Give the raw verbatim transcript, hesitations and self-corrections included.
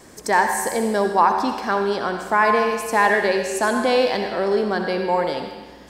Deaths in Milwaukee County on Friday, Saturday, Sunday, and early Monday morning.